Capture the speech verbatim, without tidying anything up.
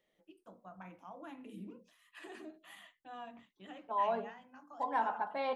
tiếp tục và bày tỏ quan điểm. À, chị thấy cái này nó có hôm nào gặp cà phê